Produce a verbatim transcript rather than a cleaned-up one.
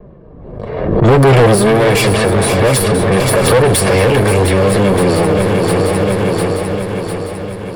Мы были развивающимся государством, перед которым стояли грандиозные вызовы.